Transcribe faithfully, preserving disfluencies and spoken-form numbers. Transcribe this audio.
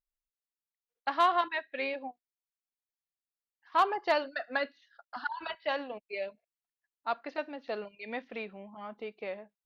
हाँ हाँ, मैं फ्री हूँ। हाँ मैं चल मैं, मैं हाँ मैं चल लूंगी अब। आपके साथ मैं चल लूंगी, मैं फ्री हूँ, हाँ ठीक है।